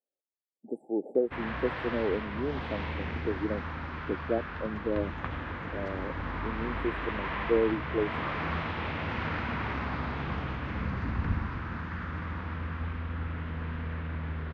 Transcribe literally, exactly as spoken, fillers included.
just for surfing, just to know immune function, because you know the gut and the uh, immune system are very close.